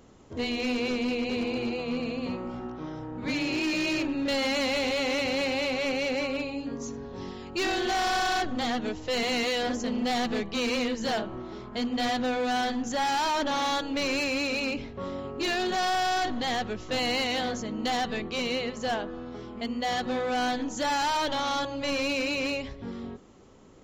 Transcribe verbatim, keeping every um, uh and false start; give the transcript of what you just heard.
remains. Your love never fails and never gives up. It never runs out on me. Your love never fails and never gives up. It never runs out on me.